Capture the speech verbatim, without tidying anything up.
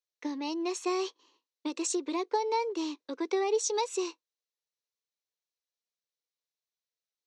ごめんなさい。私ブラコンなんでお断りします。